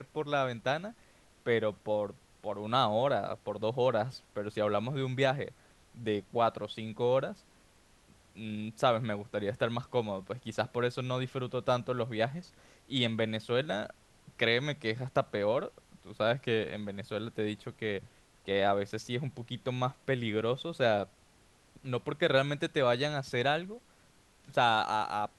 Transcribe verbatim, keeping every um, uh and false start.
por la ventana, pero por, por una hora, por dos horas. Pero si hablamos de un viaje de cuatro o cinco horas, mm, sabes, me gustaría estar más cómodo. Pues quizás por eso no disfruto tanto los viajes. Y en Venezuela, créeme que es hasta peor. Tú sabes que en Venezuela te he dicho que, que a veces sí es un poquito más peligroso. O sea, no porque realmente te vayan a hacer algo, o sea, a, a